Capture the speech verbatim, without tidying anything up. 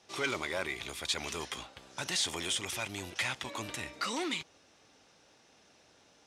Quello magari lo facciamo dopo. Adesso voglio solo farmi un capo con te. Come?